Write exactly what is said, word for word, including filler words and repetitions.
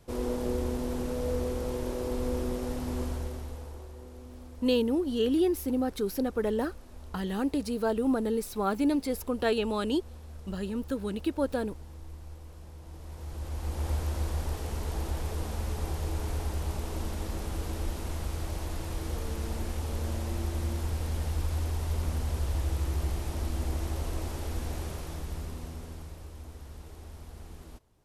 నేను "alien" cinema చూసినప్పుడల్లా, అలాంటి జీవాలు మనల్ని స్వాధీనం చేసుకుంటాయేమో అని భయంతో వణికిపోతాను.